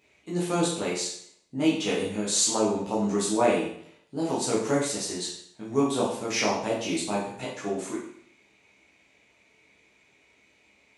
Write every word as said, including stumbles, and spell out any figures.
In the first place, nature in her slow and ponderous way levels her processes and rubs off her sharp edges by perpetual free